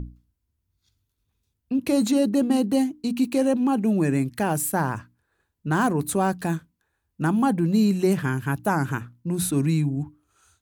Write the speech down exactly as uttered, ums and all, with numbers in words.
Nkeji edemede ikikere mmadụ nwere nke asaa na-arụtụ aka na mmadụ niile ha nhatanha n'usoro iwu.